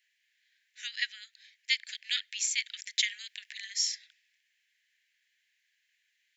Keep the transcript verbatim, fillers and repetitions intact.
However, that could not be said of the general populace.